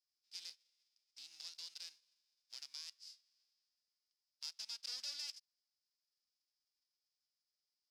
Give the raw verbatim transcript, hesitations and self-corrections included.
केले, तीन बॉल दोन रन. What a match. आता मात्र उडवलाय.